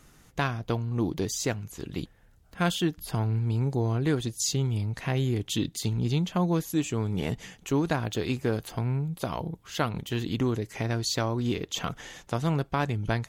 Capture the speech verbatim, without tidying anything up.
大东路的巷子里。它是从民国六十七年开业至今，已经超过四十五年，主打着一个从早上就是一路的开到宵夜场，早上的八点半